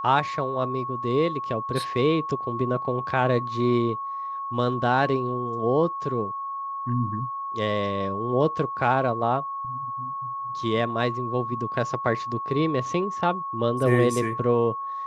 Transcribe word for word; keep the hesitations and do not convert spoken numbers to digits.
acha um amigo dele, que é o prefeito, combina com o cara de mandarem um outro, Uhum. é, um outro cara lá que é mais envolvido com essa parte do crime, assim, sabe? Mandam Sei, ele sei. pro